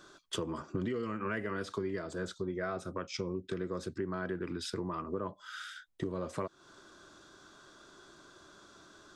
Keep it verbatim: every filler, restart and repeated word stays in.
insomma, non dico che non è che non esco di casa, esco di casa, faccio tutte le cose primarie dell'essere umano, però io vado a fare